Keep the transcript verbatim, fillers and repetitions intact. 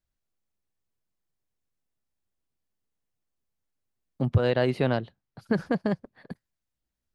Un poder adicional.